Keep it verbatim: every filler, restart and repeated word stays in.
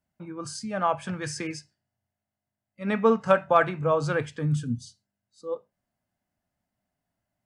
you will see an option which says enable third-party browser extensions. So